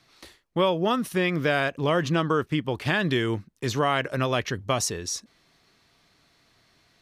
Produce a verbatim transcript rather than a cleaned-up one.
Well, one thing that a large number of people can do is ride on electric buses.